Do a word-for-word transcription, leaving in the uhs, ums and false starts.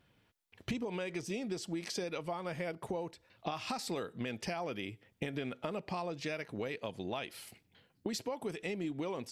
People magazine this week said Ivana had, quote, a hustler mentality and an unapologetic way of life. We spoke with Amy Willenson,